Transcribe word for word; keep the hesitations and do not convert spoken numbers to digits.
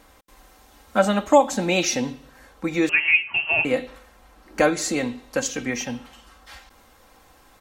As an approximation, we use the Gaussian distribution.